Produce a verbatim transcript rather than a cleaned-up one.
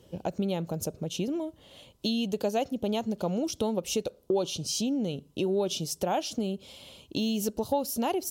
отменяем концепт мачизма и доказать непонятно кому, что он вообще-то очень сильный и очень страшный. И из-за плохого сценария